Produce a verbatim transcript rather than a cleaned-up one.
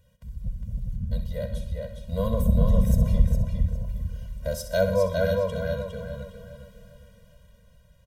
And yet, yet, none of none of these people, people has ever had